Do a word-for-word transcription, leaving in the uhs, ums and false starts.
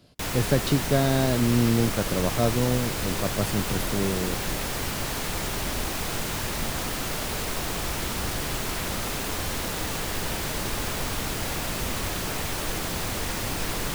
Esta chica nunca ha trabajado, el papá siempre estuvo...